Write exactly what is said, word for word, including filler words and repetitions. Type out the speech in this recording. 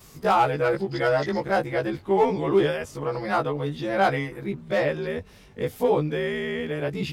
tale della Repubblica Democratica del Congo. Lui è soprannominato come il generale ribelle e fonde le radici